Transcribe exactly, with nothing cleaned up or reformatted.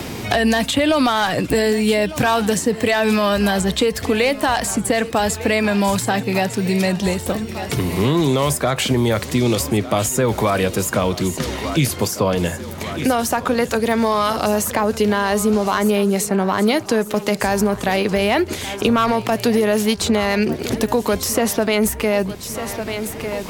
Načeloma je prav, da se prijavimo na začetku leta, sicer pa sprejmemo vsakega tudi med letom. Mm-hmm, no, s kakšnimi aktivnostmi pa se ukvarjate skauti iz Postojne? No, vsako leto gremo uh, skauti na zimovanje in jesenovanje, to je poteka znotraj veje. Imamo pa tudi različne, tako kot vse slovenske, vse slovenske